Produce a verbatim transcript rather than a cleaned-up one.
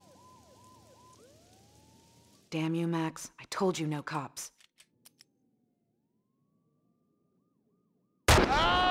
Damn you, Max. I told you no cops.